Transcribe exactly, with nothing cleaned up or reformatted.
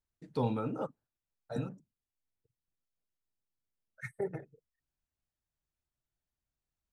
E toma, não. Aí não.